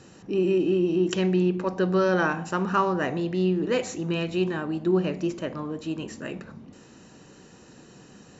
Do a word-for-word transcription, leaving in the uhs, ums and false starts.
it it it it can be portable lah somehow like maybe let's imagine ah we do have this technology next time